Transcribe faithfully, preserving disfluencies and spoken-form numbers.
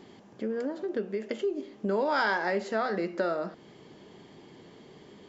you will ask me to bathe actually no what I showered later